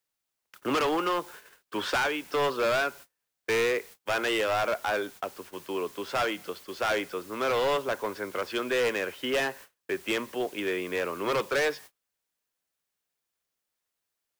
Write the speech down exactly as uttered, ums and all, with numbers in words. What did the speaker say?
Número uno, tus hábitos, ¿verdad? Te van a llevar al, a tu futuro. Tus hábitos, tus hábitos. Número dos, la concentración de energía, de tiempo y de dinero. Número tres,